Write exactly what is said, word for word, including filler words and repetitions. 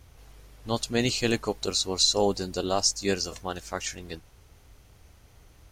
Not many helicopters were sold in the last years of manufacturing it.